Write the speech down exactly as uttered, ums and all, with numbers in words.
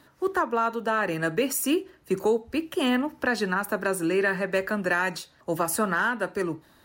O tablado da Arena Bercy ficou pequeno para a ginasta brasileira Rebeca Andrade, ovacionada pelo